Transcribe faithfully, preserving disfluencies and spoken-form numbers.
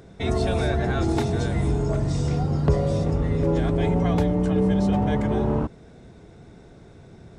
He's chilling at the house and shit. Yeah, I think he probably trying to finish up packing up.